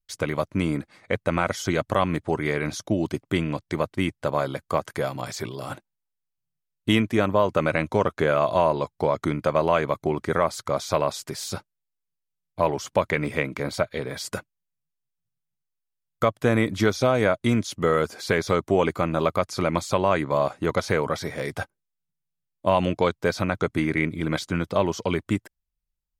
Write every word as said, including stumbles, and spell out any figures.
ponnistelivat niin, että märssy- ja prammipurjeiden skuutit pingottivat viittavaille katkeamaisillaan. Intian valtameren korkeaa aallokkoa kyntävä laiva kulki raskaassa lastissa. Alus pakeni henkensä edestä. Kapteeni Josiah Innsworth seisoi puolikannella katselemassa laivaa, joka seurasi heitä. Aamunkoitteessa näköpiiriin ilmestynyt alus oli pitkä